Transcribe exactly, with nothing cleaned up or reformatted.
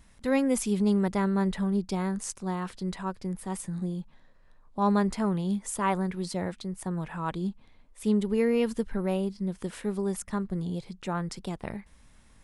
During this evening, Madame Montoni danced, laughed, and talked incessantly, while Montoni, silent, reserved, and somewhat haughty, seemed weary of the parade and of the frivolous company it had drawn together.